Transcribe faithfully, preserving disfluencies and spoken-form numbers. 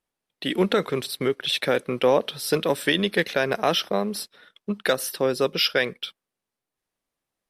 Die Unterkunftsmöglichkeiten dort sind auf wenige kleine Ashrams und Gasthäuser beschränkt.